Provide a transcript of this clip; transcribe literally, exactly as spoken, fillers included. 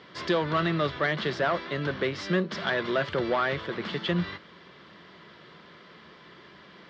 Still running those branches out in the basement. I had left a Y for the kitchen.